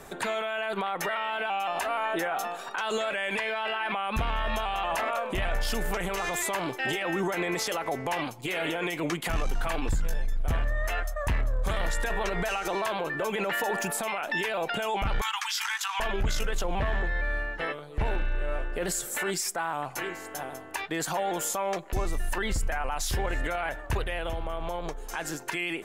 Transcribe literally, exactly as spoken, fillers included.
Cause that's my brother, yeah. I love that nigga like my mama, yeah. Shoot for him like a summer, yeah. We running this shit like Obama, yeah. Young nigga, we count up the commas. Huh, step on the bed like a llama. Don't get no fuck what you talking about, yeah. Play with my brother, we shoot at your mama, we shoot at your mama. Yeah, this is freestyle. This whole song was a freestyle. I swear to God, put that on my mama. I just did it.